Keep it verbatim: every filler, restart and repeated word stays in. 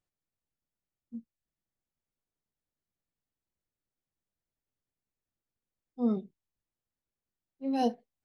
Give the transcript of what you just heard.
嗯，因为